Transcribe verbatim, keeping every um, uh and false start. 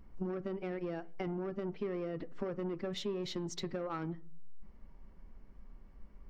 more than area, and more than period for the negotiations to go on.